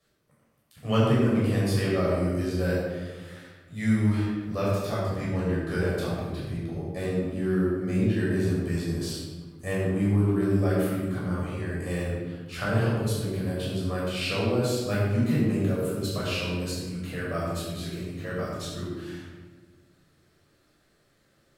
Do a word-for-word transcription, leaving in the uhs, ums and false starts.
One thing that we can say about you is that you love to talk to people and you're good at talking to people, and your major is in business. And we would really like for you to come out here and try to help us make connections and like show us, like you can make up for this by showing us that you care about this music and you care about this group.